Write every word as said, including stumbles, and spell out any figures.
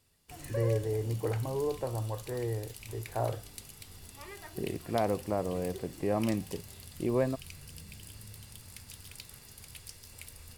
de, de Nicolás Maduro tras la muerte de, de Chávez. Sí, claro, claro, efectivamente. Y bueno,